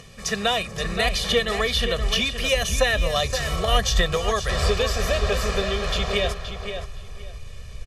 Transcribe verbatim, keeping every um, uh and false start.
Tonight, the next generation of G P S satellites launched into orbit. So this is it. This is the new G P S. G P S.